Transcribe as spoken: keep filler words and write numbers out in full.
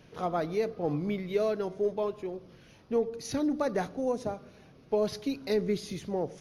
travailler pour millions dans fonds pension. Donc, ça nous pas d'accord ça parce que investissement